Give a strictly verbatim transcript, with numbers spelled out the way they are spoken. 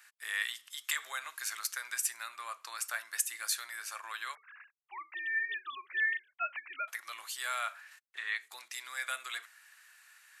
eh, y, y qué bueno que se lo estén destinando a toda esta investigación y desarrollo, porque es lo que hace que la tecnología eh, continúe dándole